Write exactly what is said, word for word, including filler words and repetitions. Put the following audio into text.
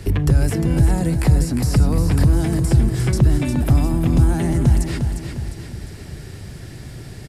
It doesn't matter, cause I'm so consumed, spending all my nights.